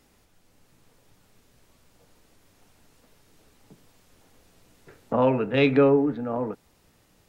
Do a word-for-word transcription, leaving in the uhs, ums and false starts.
All the Dagos and all the